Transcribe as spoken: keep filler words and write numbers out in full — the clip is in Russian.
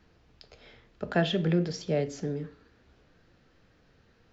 покажи блюда с яйцами